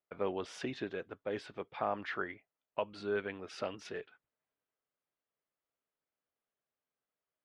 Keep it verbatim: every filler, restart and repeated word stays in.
driver was seated at the base of a palm tree, observing the sunset.